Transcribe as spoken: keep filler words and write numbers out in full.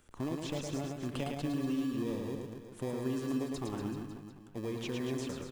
Colonel Chestnut and Captain Lee will, for a reasonable time, await your answer.